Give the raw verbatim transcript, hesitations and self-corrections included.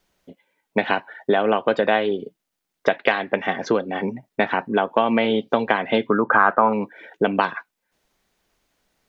นะครับแล้วเราก็จะได้จัดการปัญหาส่วนนั้นนะครับเราก็ไม่ต้องการให้คุณลูกค้าต้องลำบาก